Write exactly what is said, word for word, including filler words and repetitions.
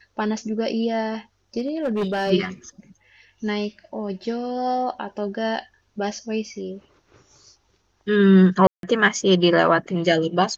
Panas juga iya. Jadi lebih baik Iya, naik ojol atau gak busway sih. Hmm, oh berarti masih dilewatin jalur busway